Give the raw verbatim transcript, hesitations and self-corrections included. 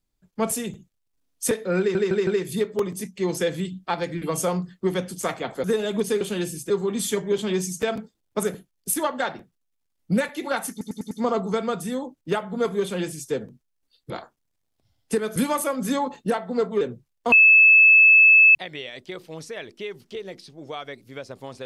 Menti. C'est les, les, les, les vieux politiques qui ont servi avec vivre ensemble pour faire tout ça qui a fait. Les négocier pour changer le système, évolution pour changer le système. Parce que si vous regardez, les qui pratique dans le gouvernement dit il y a goumé pour changer le système. Là. Vivre ensemble dit il y a goumé pour. Eh bien, qui est foncel, qui est pouvoir avec vivre ensemble.